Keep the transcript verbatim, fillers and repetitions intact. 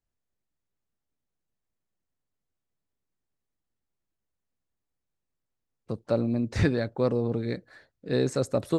Totalmente de acuerdo, porque es hasta absurdo.